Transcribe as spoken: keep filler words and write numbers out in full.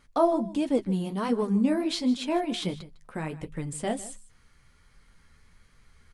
"Oh, give it me, and I will nourish and cherish it," cried the princess.